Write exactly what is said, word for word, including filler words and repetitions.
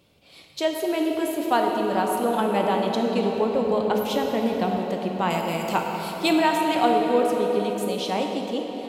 Chelsea many को सिफारती मरासलों और मैदानी जंग की रिपोर्टों को अफशा करने का मुर्तकिब पाया गया था। ये मरासले और रिपोर्ट्स विकीलीक्स ने शाये की थी।